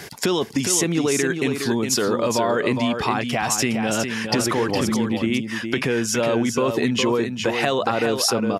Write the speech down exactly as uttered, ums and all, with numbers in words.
Philip, the, Philip, simulator, the simulator influencer, influencer of our of indie our podcasting, indie podcasting uh, Discord community, community because uh, uh, we both uh, we enjoyed both enjoyed the hell out of some uh,